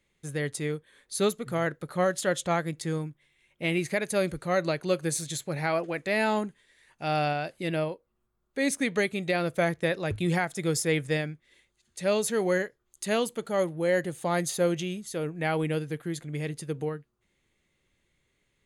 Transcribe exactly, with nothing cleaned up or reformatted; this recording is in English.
is there too. So is Picard. Picard starts talking to him, and he's kind of telling Picard, like, look, this is just what how it went down. Uh, you know, basically breaking down the fact that, like, you have to go save them. Tells her where, tells Picard where to find Soji. So now we know that the crew's going to be headed to the Borg.